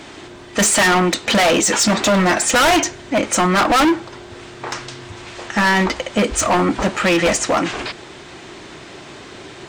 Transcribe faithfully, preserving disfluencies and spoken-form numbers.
the sound plays. It's not on that slide, it's on that one, and it's on the previous one.